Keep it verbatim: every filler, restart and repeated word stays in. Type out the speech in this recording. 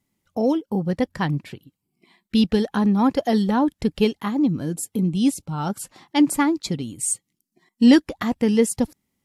all over the country. People are not allowed to kill animals in these parks and sanctuaries. Look at the list of